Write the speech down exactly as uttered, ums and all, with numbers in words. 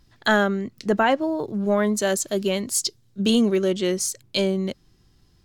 Um, the Bible warns us against being religious in